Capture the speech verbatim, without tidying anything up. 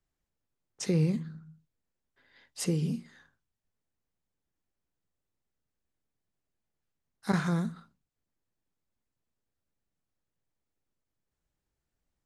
Sí, sí, ajá,